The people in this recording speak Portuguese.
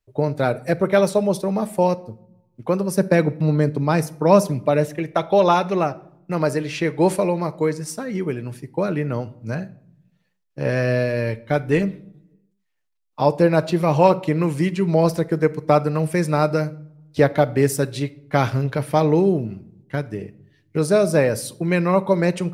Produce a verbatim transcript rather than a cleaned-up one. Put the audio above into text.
O contrário. É porque ela só mostrou uma foto. E quando você pega o momento mais próximo, parece que ele está colado lá. Não, mas ele chegou, falou uma coisa e saiu. Ele não ficou ali, não, né? É, cadê? Alternativa Rock. No vídeo mostra que o deputado não fez nada que a cabeça de Carranca falou. Cadê? José Oséias. O menor comete um